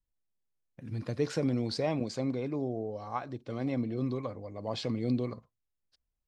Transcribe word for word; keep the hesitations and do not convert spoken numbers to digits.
انت هتكسب من وسام وسام جاي له عقد ب ثمانية مليون دولار ولا ب عشرة مليون دولار.